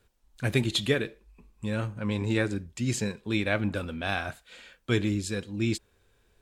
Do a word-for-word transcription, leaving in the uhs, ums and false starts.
I think he should get it. You know, I mean, he has a decent lead. I haven't done the math, but he's at least